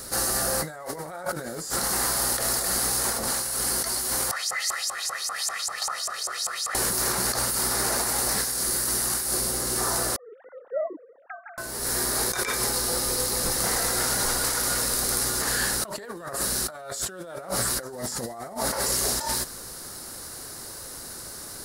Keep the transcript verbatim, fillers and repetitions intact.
Now, what will happen is, okay, we're going to uh, stir that up every once in a while.